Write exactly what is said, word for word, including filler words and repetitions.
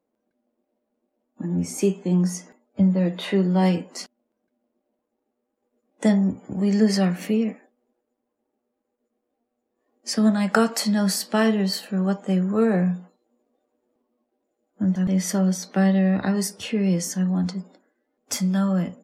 when we see things in their true light, then we lose our fear. So when I got to know spiders for what they were, when I saw a spider, I was curious. I wanted to know it.